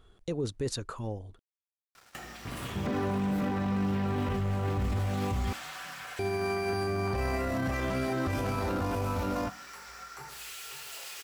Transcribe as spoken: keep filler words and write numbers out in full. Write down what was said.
It was bitter cold.